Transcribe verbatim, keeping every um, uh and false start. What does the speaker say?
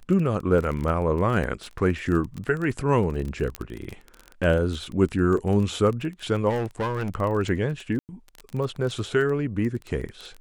Do not let a malalliance place your very throne in jeopardy, as with your own subjects and all foreign powers against you must necessarily be the case.